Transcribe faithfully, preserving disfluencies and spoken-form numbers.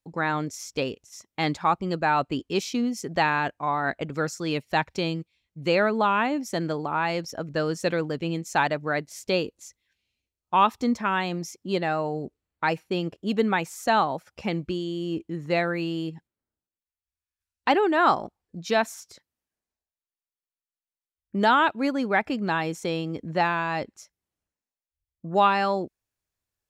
battleground states and talking about the issues that are adversely affecting their lives and the lives of those that are living inside of red states. Oftentimes, you know, I think even myself can be very, I don't know, just not really recognizing that while